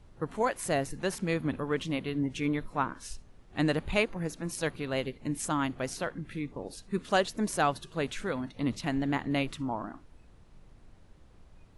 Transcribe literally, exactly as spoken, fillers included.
Report says that this movement originated in the junior class, and that a paper has been circulated and signed by certain pupils who pledged themselves to play truant and attend the matinee tomorrow.